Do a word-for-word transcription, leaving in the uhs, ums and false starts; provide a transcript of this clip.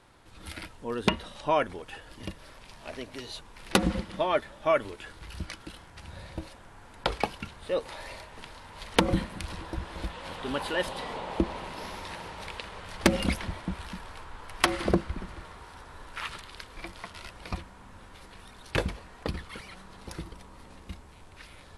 Or is it hardwood? I think this is hard hardwood. So, not too much left.